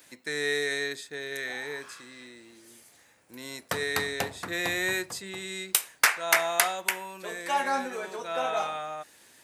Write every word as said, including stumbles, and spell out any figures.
নিতে এসেছি নিতে এসেছি শ্রাবণে